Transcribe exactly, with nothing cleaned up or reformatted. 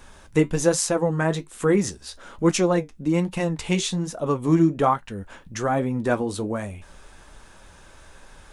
They possess several magic phrases, which are like the incantations of a voodoo doctor driving devils away.